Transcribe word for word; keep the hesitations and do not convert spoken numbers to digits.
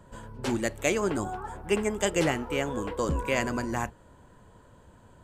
Gulat kayo no? Ganyan kagalante ang Munton, kaya naman lahat